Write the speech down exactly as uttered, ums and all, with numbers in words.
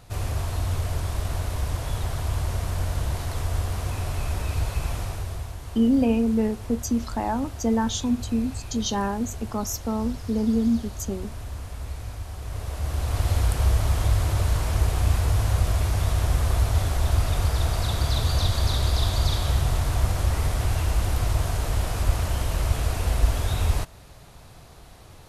Il est le petit frère de la chanteuse de jazz et gospel Lillian Boutte.